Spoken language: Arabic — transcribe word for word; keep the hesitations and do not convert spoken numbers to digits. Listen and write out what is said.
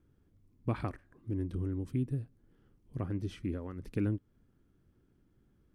بحر من الدهون المفيدة وراح ندش فيها. وأنا تكلمت